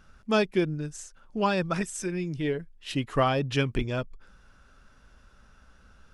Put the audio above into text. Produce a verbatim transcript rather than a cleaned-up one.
My goodness, why am I sitting here?" she cried, jumping up.